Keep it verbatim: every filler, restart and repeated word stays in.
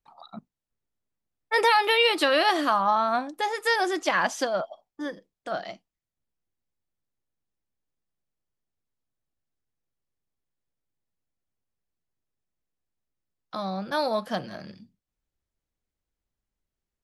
那当然就越久越好啊。但是这个是假设，是对。哦，那我可能